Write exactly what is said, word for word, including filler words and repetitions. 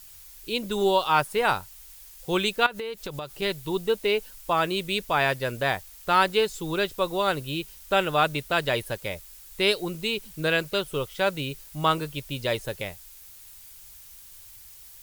हिंदुएं आसेआ होलिका दे चबक्खै दुद्ध ते पानी बी पाया जंदा ऐ तां जे सूरज भगवान गी धन्नवाद दित्ता जाई सकै ते उं'दी नरंतर सुरक्षा दी मंग कीती जाई सकै।